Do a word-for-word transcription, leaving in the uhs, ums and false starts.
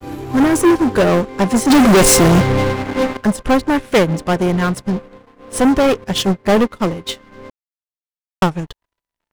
When I was a little girl, I visited Whistler and surprised my friends by the announcement, "Someday I shall go to college." Harvard.